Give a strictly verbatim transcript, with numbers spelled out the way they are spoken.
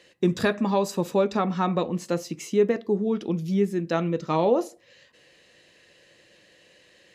im Treppenhaus verfolgt haben, haben bei uns das Fixierbett geholt und wir sind dann mit raus.